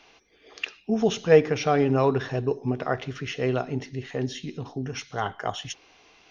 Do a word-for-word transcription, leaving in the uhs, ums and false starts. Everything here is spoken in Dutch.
Hoeveel sprekers zou je nodig hebben om met artificiële intelligentie een goede spraakassistent te maken?